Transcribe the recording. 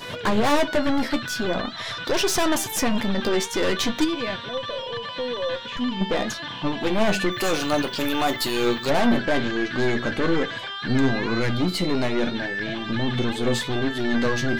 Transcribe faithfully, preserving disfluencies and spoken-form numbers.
А я этого не хотела. То же самое с оценками, то есть четыре, ну это почему не пять? Ну, понимаешь, тут тоже надо понимать грань, опять же, говорю, которую, ну, родители, наверное, и мудрые взрослые люди не должны